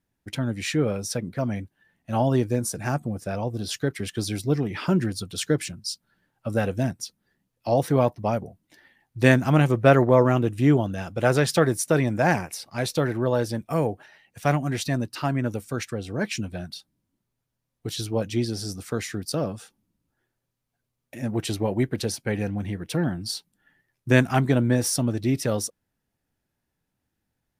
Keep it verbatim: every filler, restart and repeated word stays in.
return of Yeshua, the second coming, and all the events that happen with that, all the descriptors, because there's literally hundreds of descriptions of that event all throughout the Bible, then I'm going to have a better, well-rounded view on that. But as I started studying that, I started realizing, oh, if I don't understand the timing of the first resurrection event, which is what Jesus is the first fruits of, and which is what we participate in when he returns, then I'm going to miss some of the details